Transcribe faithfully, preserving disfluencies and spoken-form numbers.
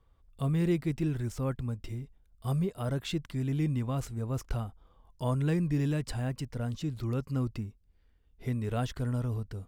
अमेरिकेतील रिसॉर्टमध्ये आम्ही आरक्षित केलेली निवास व्यवस्था ऑनलाइन दिलेल्या छायाचित्रांशी जुळत नव्हती, हे निराश करणारं होतं.